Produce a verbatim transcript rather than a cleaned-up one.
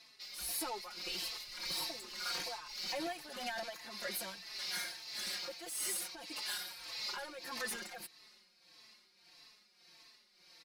so bumpy. Holy crap. I like living out of my comfort zone. But this is like out of my comfort zone every